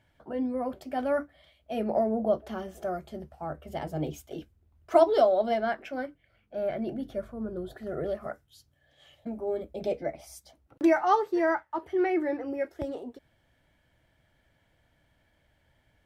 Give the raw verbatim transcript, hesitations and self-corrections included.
when we're all together, um, or we'll go up to Asda to the park because it is a nice day. Probably all of them actually. Uh, I need to be careful with my nose because it really hurts. I'm going to get dressed. We are all here up in my room and we are playing it.